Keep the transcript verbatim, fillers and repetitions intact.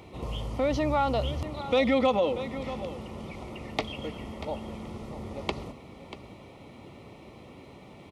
Permission granted. Thank you, couple. Thank you, couple. Oh.